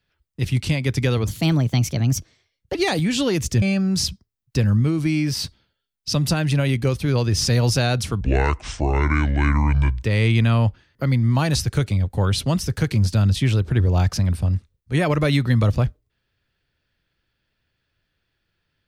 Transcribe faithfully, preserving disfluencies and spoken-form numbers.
if you can't get together with family Thanksgivings. But yeah, usually it's games, dinner, movies. Sometimes, you know, you go through all these sales ads for Black Friday later in the day, you know. I mean, minus the cooking, of course. Once the cooking's done, it's usually pretty relaxing and fun. But yeah, what about you, Green Butterfly?